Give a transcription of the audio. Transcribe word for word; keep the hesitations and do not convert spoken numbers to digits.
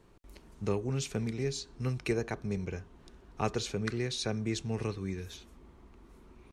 D'algunes famílies no en queda cap membre; altres famílies s'han vist molt reduïdes.